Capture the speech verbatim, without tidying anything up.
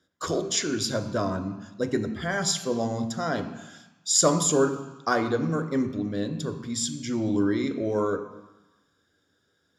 Cultures have done, like in the past for a long, long time, some sort of item or implement or piece of jewelry or